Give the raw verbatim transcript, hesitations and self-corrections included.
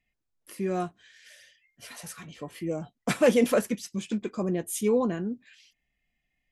für, ich weiß jetzt gar nicht wofür, aber jedenfalls gibt es bestimmte Kombinationen,